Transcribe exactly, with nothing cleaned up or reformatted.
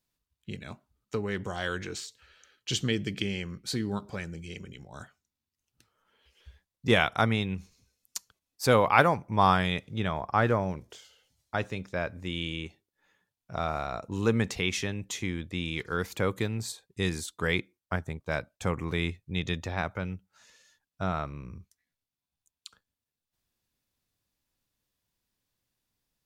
you know, the way Briar just just made the game so you weren't playing the game anymore. Yeah, I mean, so I don't mind, you know, I don't, I think that the uh, limitation to the Earth tokens is great. I think that totally needed to happen. Um,